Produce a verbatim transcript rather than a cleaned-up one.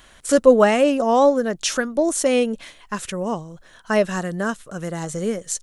slip away all in a tremble, saying, "After all, I have had enough of it as it is.